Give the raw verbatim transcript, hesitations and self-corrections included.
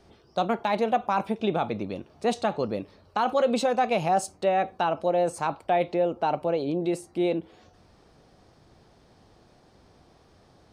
তো আপনার টাইটেলটা পারফেক্টলিভাবে দিবেন, চেষ্টা করবেন। তারপরে বিষয় থাকে হ্যাশট্যাগ, তারপরে সাবটাইটেল, তারপরে ইন্ড স্ক্রিন,